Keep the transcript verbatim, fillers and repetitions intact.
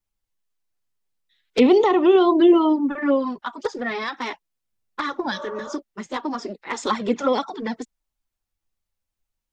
Eh bentar, belum, belum, belum. Aku tuh sebenarnya kayak, ah aku nggak akan masuk, pasti aku masuk I P S lah gitu loh. Aku udah